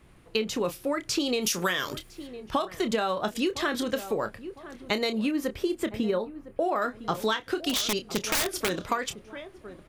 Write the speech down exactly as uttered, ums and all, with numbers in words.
into a fourteen inch round. Poke the dough a few times with a fork, and then use a pizza peel or a flat cookie sheet to transfer the parchment.